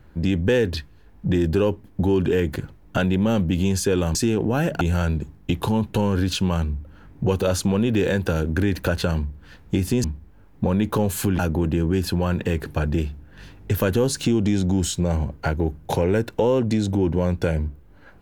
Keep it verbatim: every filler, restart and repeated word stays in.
the bird dey drop gold egg and the man begin sell am. Say why the hand e come turn rich man, but as money dey enter, greed catch am. He thinks money come full. I go dey wait one egg per day. If I just kill this goose now, I go collect all this gold one time